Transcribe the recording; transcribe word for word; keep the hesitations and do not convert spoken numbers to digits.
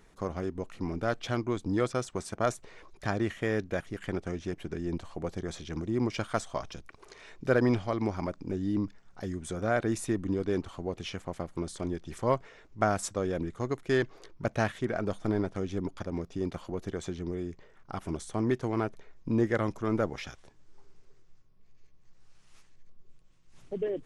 کارهای باقی مانده چند روز نیاز است و سپس تاریخ دقیق نتایج ابتدایی انتخابات ریاست جمهوری مشخص خواهد شد. در این حال محمد نعیم ایوبزاده رئیس بنیاد انتخابات شفاف افغانستان یا تیفا به صدای امریکا گفت که به تأخیر انداختن نتایج مقدماتی انتخابات ریاست جمهوری افغانستان می تواند نگران کننده باشد. خود